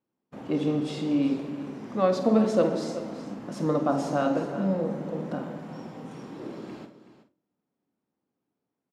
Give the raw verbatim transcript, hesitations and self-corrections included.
que a gente, nós conversamos a semana passada com, com o Tá.